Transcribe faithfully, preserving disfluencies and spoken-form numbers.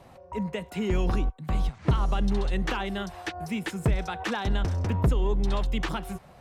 In der Theorie, in welcher? Aber nur in deiner. Siehst du selber kleiner, bezogen auf die Praxis.